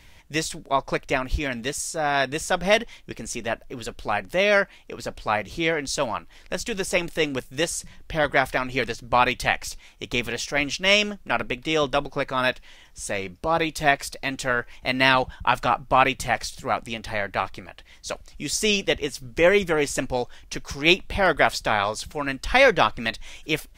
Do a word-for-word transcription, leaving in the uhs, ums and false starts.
This, I'll click down here in this uh, this subhead. We can see that it was applied there, it was applied here, and so on. Let's do the same thing with this paragraph down here, this body text. It gave it a strange name, not a big deal. Double click on it, say body text, enter, and now I've got body text throughout the entire document. So you see that it's very, very simple to create paragraph styles for an entire document if